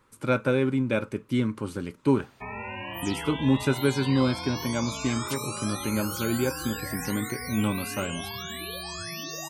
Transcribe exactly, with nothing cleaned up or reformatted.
trata de brindarte tiempos de lectura. ¿Listo? Muchas veces no es que no tengamos tiempo o que no tengamos la habilidad, sino que simplemente no nos sabemos